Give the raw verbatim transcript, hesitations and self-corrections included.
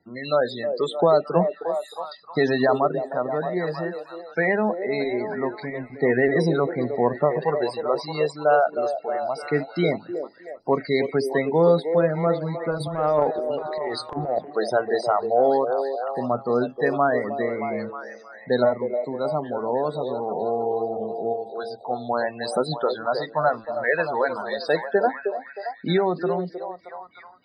en mil novecientos cuatro, que se llama Ricardo Eliezer, pero eh, lo que interesa y lo que importa, por decirlo así, es la, los poemas que él tiene, porque pues tengo dos poemas muy plasmados, uno que es como pues al desamor, como a todo el tema de, de, de las rupturas amorosas o, o, o pues como en esta situación así con las mujeres, bueno, etcétera, y otro